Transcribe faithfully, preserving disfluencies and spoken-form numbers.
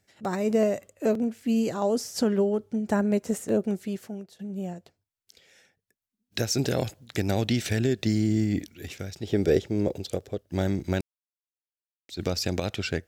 beide irgendwie auszuloten, damit es irgendwie funktioniert. Das sind ja auch genau die Fälle, die, ich weiß nicht in welchem unserer Pod, mein, mein Sebastian Bartuschek